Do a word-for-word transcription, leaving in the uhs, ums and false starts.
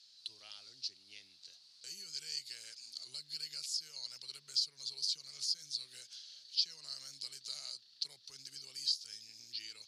naturale, non c'è niente. Io direi che l'aggregazione potrebbe essere una soluzione, nel senso che c'è una mentalità troppo individualista in giro.